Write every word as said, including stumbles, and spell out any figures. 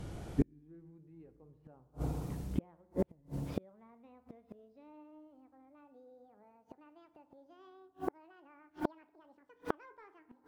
Je vais vous dire comme ça. Carte sur la verte fégère, la lyre sur la verte fégère, la la. Il y a des chansons, ça va ou pas ça?